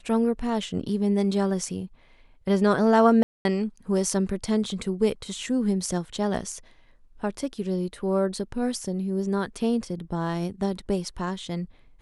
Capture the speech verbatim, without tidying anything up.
stronger passion even than jealousy. It does not allow a man who has some pretension to wit to shew himself jealous, particularly towards a person who is not tainted by that base passion,